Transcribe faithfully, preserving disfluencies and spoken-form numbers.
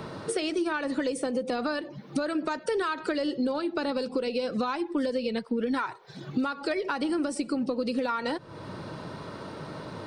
செய்தியாளர்களை சந்தித்த அவர் வரும் பத்து நாட்களில் நோய் பரவல் குறைய வாய்ப்புள்ளது என கூறினார். மக்கள் அதிகம் வசிக்கும் பகுதிகளான